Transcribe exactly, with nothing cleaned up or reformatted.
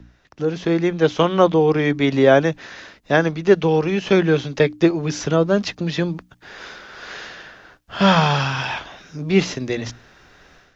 Söyleyeyim de sonra doğruyu bil yani. Yani bir de doğruyu söylüyorsun tek de bu sınavdan çıkmışım. Birsin Deniz.